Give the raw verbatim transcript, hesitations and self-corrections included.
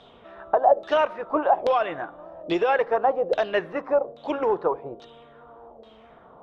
الأذكار في كل أحوالنا، لذلك نجد أن الذكر كله توحيد.